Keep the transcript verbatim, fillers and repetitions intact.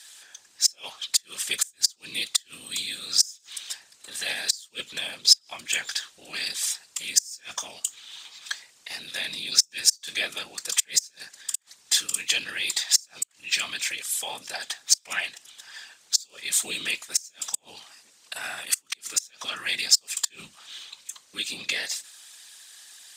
So to fix this, we need to use the SweepNurbs object with a circle, and then use this together with the tracer to generate some geometry for that spline. So if we make the circle, uh, if we give the circle a radius of two, we can get